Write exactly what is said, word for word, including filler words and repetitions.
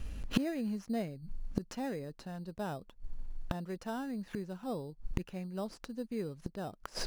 Hearing his name, the terrier turned about, and retiring through the hole, became lost to the view of the ducks.